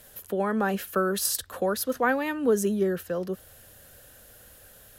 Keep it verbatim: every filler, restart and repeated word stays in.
for my first course with Y WAM was a year filled with